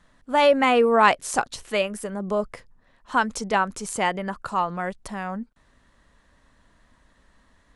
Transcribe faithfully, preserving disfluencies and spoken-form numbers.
"They may write such things in a book," Humpty Dumpty said in a calmer tone.